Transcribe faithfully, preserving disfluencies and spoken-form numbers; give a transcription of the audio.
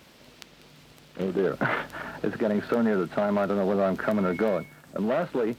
Oh dear, it's getting so near the time I don't know whether I'm coming or going. And lastly,